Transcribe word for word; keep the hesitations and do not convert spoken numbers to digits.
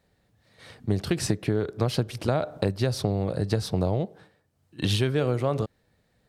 Mais le truc, c'est que dans ce chapitre-là, elle dit à son, elle dit à son daron, je vais rejoindre